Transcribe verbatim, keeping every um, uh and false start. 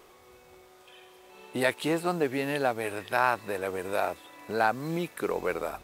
Y aquí es donde viene la verdad de la verdad, la micro verdad.